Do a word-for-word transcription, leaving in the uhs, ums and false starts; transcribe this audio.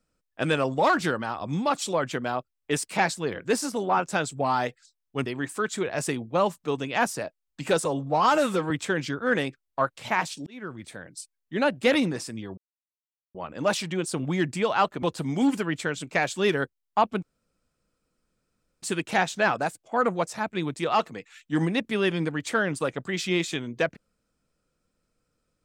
And then a larger amount, a much larger amount, is cash later. This is a lot of times why when they refer to it as a wealth building asset, because a lot of the returns you're earning are cash later returns. You're not getting this in year one, unless you're doing some weird deal outcome to move the returns from cash later up into to the cash now. That's part of what's happening with deal alchemy. You're manipulating the returns like appreciation and